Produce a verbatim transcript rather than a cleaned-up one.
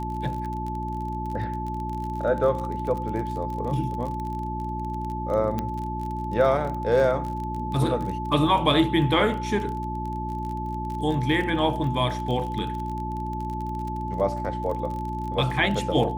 äh, doch, ich glaube, du lebst noch, oder? ähm, ja, ja, ja. Also, mich. also nochmal, ich bin Deutscher und lebe noch und war Sportler. Du warst kein Sportler. Du warst kein Sport.